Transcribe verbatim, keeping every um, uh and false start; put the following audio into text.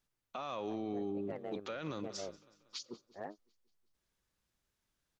Ah, o, o Enganei-me, Tenant. enganei-me. Hã?